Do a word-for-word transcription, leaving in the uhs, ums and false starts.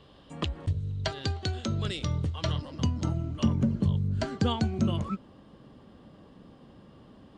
Money. Nom nom nom nom nom nom nom.